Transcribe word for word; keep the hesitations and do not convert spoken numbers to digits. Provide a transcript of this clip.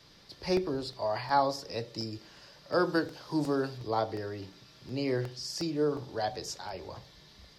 His papers are housed at the Herbert Hoover Library near Cedar Rapids, Iowa.